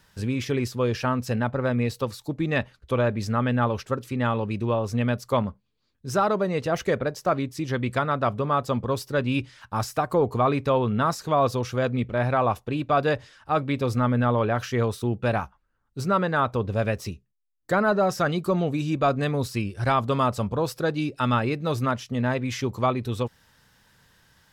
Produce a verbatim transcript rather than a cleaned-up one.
Zvýšili svoje šance na prvé miesto v skupine, ktoré by znamenalo štvrťfinálový duel s Nemeckom. Zároveň je ťažké predstaviť si, že by Kanada v domácom prostredí a s takou kvalitou naschvál so Švédmi prehrala v prípade, ak by to znamenalo ľahšieho súpera. Znamená to dve veci. Kanada sa nikomu vyhýbať nemusí, hrá v domácom prostredí a má jednoznačne najvyššiu kvalitu zo